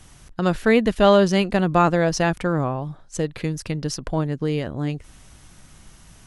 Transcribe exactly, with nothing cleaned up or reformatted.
"I'm afraid the fellows ain't going to bother us after all," said Coonskin disappointedly at length.